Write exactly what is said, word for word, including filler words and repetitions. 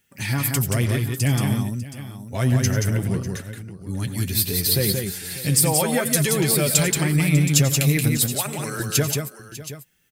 Have, have to write, to write it down, down, down while you're driving, driving to work. work. We want you to stay safe. safe. And so, and so all you have to do is uh, type my name, Jeff Cavins, one word, Jeff. Jeff.